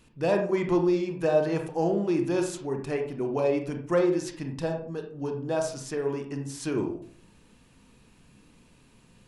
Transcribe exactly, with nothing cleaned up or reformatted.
Then we believe that if only this were taken away, the greatest contentment would necessarily ensue.